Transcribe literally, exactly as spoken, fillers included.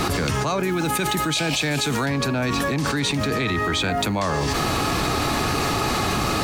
Good. Cloudy with a fifty percent chance of rain tonight, increasing to eighty percent tomorrow.